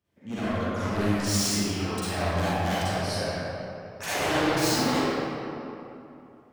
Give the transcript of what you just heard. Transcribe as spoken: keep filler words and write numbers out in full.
you know, a great city hotel, that, that type of stuff.